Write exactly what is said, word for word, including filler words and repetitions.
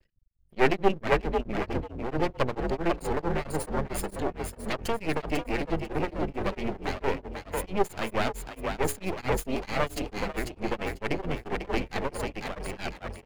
எளிதில் வழங்கக்கூடிய ஒருவர் தமது பொருளை சுலபமாக சுமந்து சென்று மற்றொரு இடத்தில் எளிதில் விடக்கூடிய வகையில் சிஎஸ்ஐஆர் எஸ்இஆர்சி ஆராய்ச்சி இதனை வடிவமைப்பு வடிவை அவர் செய்து காட்டினார்.